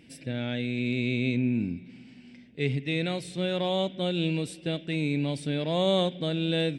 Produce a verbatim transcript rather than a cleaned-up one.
نستعين اهدنا الصراط المستقيم صراط الذين